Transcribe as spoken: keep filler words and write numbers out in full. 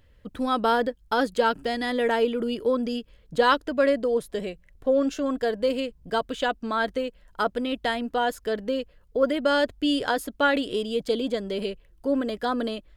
उत्थुआं बाद अस जागतै नै लड़ाई लड़ूई होंदी जागत बड़े दोस्त हे फोन शोन करदे हे गप्प शप्प मारदे अपने टाईम पास करदे ओह्दे बाद भी अस प्हाड़ी एरिये चली जंदे हे घूमने घामने